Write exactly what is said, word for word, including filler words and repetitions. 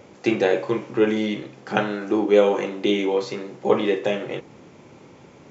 thing that I couldn't really can't do well and they was in poly that time and